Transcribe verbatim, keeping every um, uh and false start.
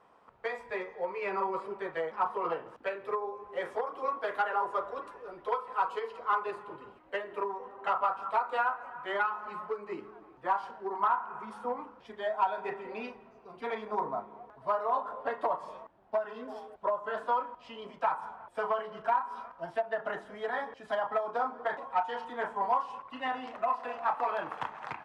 Peste o mie nouă sute de absolvenți pentru efortul pe care l-au făcut în toți acești ani de studii, pentru capacitatea de a izbândi, de a-și urma visul și de a-l îndeplini în cele din urmă. Vă rog pe toți, părinți, profesori și invitați, să vă ridicați în semn de prețuire și să-i aplaudăm pe acești tineri frumoși, tinerii noștri absolvenți.